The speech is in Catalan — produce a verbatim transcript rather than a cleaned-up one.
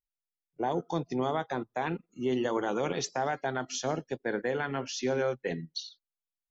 L'au continuava cantant i el llaurador estava tan absort que perdé la noció del temps.